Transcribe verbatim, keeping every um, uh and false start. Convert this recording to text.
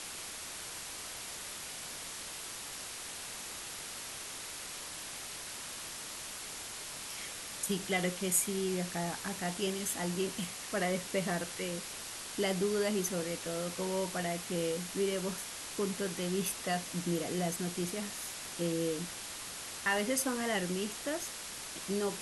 Sí, claro que sí, acá, acá tienes alguien para despejarte las dudas y sobre todo como para que miremos puntos de vista. Mira, las noticias eh, a veces son alarmistas, no